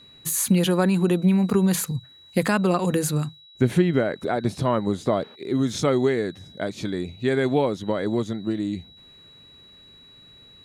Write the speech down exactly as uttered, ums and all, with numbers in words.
směřovaný hudebnímu průmyslu. Jaká byla odezva? The feedback at this time was like, it was so weird actually. Yeah, there was, but it wasn't really